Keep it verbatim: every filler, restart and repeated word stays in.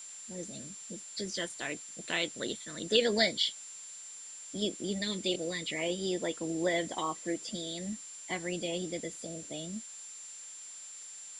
What is his name? He's just just started died recently. David Lynch. You you know David Lynch, right? He like lived off routine every day. He did the same thing.